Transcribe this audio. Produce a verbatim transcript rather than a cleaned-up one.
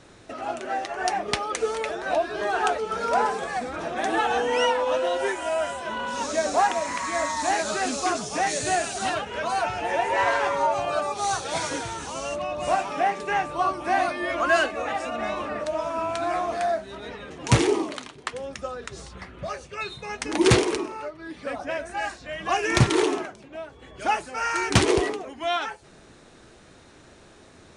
Başka ısmartı! Hadi! Ses ver!